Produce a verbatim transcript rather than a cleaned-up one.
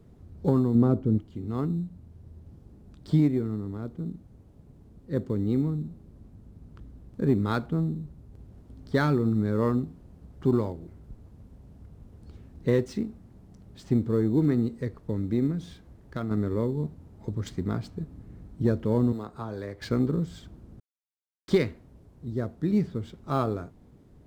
ονομάτων κοινών, κύριων ονομάτων, επωνύμων, ρημάτων και άλλων μερών του λόγου. Έτσι, στην προηγούμενη εκπομπή μας κάναμε λόγο, όπως θυμάστε, για το όνομα Αλέξανδρος και για πλήθος άλλα